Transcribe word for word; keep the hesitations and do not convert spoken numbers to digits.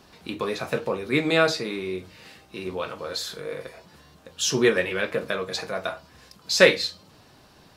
Y podéis hacer polirritmias y, y bueno, pues eh, subir de nivel, que es de lo que se trata. seis.